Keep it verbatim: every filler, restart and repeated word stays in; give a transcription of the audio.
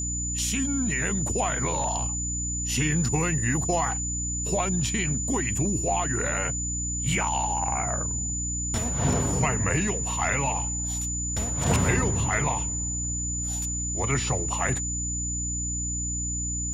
新年快乐，新春愉快，欢庆贵族花园。呀儿，快没有牌了，没有牌了，我的手牌。